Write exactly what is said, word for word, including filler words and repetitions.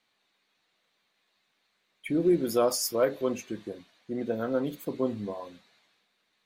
Thury besaß zwei Grundstücke, die miteinander nicht verbunden waren.